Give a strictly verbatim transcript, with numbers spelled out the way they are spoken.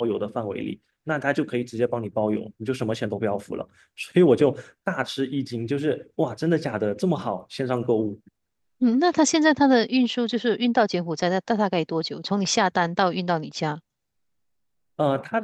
邮的范围里，那他就可以直接帮你包邮，你就什么钱都不要付了。所以我就大吃一惊，就是哇，真的假的这么好？线上购物。嗯，那他现在他的运输就是运到柬埔寨，大大大概多久？从你下单到运到你家？呃，它